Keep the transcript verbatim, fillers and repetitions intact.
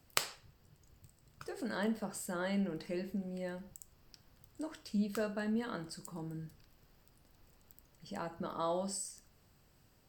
dürfen einfach sein und helfen mir, noch tiefer bei mir anzukommen. Ich atme aus